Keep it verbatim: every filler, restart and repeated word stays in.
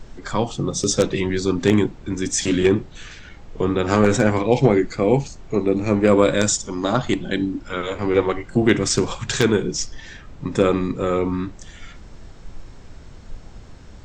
gekauft und das ist halt irgendwie so ein Ding in Sizilien. Und dann haben wir das einfach auch mal gekauft und dann haben wir aber erst im Nachhinein, äh, haben wir dann mal gegoogelt, was da überhaupt drin ist. Und dann, ähm,